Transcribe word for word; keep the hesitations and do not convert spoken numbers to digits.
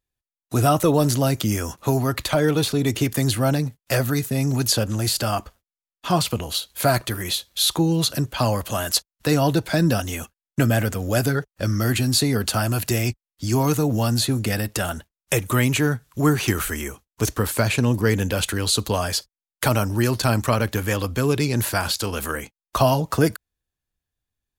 Without the ones like you, who work tirelessly to keep things running, everything would suddenly stop. Hospitals, factories, schools, and power plants, they all depend on you. No matter the weather, emergency, or time of day, you're the ones who get it done. At Grainger, we're here for you with professional-grade industrial supplies. Count on real-time product availability and fast delivery. Call, click,